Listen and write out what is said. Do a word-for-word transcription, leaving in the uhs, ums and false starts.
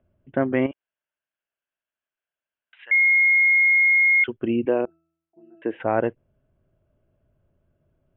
e também suprida necessária